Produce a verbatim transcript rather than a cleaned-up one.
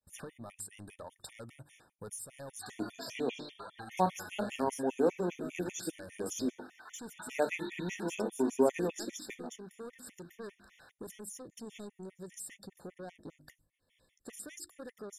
three months into October, with sales down with the second half of the second quarter outlook. The first quarter gross